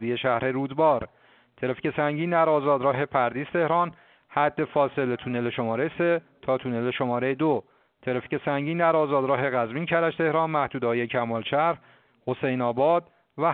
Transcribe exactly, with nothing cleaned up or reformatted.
وی شهر رودبار. ترافیک سنگین در آزادراه پردیس تهران حد فاصله تونل شماره سه تا تونل شماره دو. ترافیک سنگین در آزادراه قزوین کرج تهران محدوده‌های کمالشهر، حسین آباد و